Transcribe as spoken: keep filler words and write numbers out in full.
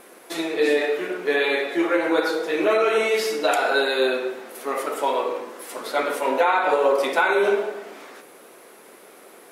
Uh, current web technologies that, uh, for, for, for example, from G A P or Titanium.